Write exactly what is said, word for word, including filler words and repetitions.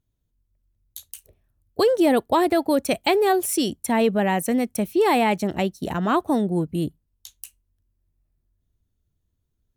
Ƙungiyar ƙwadago ta N L C ta yi barazanar tafiya yajin aiki a makon gobe.